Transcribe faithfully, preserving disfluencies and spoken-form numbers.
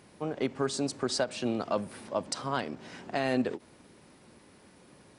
a person's perception of, of time. And